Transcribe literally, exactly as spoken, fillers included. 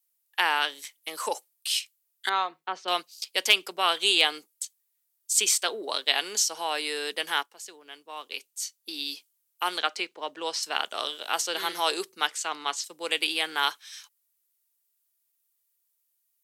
är en chock. Ja. Alltså, jag tänker bara rent sista åren så har ju den här personen varit i andra typer av blåsväder. Alltså mm. han har uppmärksammats för både det ena